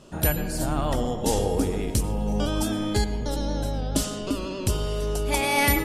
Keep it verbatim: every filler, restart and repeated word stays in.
Tránh sao bồi hồi